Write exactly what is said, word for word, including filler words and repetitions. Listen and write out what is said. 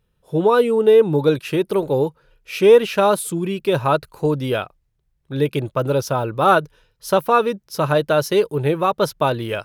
हुमायूँ ने मुगल क्षेत्रों को शेर शाह सूरी के हाथ खो दिया, लेकिन पंद्रह साल बाद सफ़ाविद सहायता से उन्हें वापस पा लिया।